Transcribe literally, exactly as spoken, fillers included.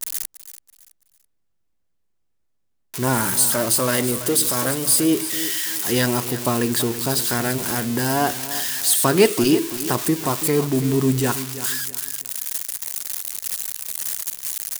Nah, selain itu sekarang sih yang aku paling suka sekarang ada spaghetti tapi pakai bumbu rujak.